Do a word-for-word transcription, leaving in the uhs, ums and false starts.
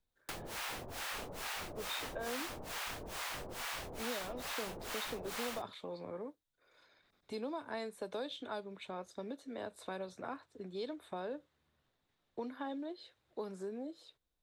Ich, ähm, ja, das stimmt, das stimmt. Das sind aber achttausend Euro. Die Nummer eins der deutschen Albumcharts war Mitte März zweitausendacht in jedem Fall Unheimlich, Unsinnig,